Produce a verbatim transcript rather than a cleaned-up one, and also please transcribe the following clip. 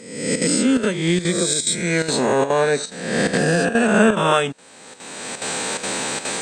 Using harmonics.